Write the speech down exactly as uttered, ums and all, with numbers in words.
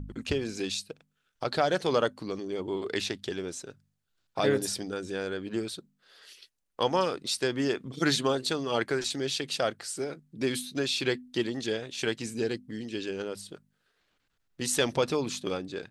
Ülkemizde işte. Hakaret olarak kullanılıyor bu eşek kelimesi. Hayvan Evet. isminden ziyade biliyorsun. Ama işte bir Barış Manço'nun Arkadaşım Eşek şarkısı, bir de üstüne Shrek gelince, Shrek izleyerek büyüyünce jenerasyon. Bir sempati oluştu bence.